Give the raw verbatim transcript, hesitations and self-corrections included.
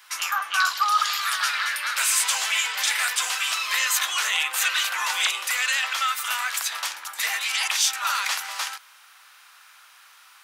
Das ist Tobi, Checker Tobi, der ist cool, ey, ziemlich groovy. Der, der immer fragt, wer die Action mag.